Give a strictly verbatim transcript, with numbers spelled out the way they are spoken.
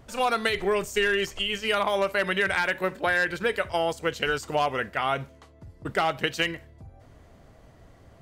just want to make World Series easy on Hall of Fame when you're an adequate player. Just make it all switch hitter squad with a god, with god pitching.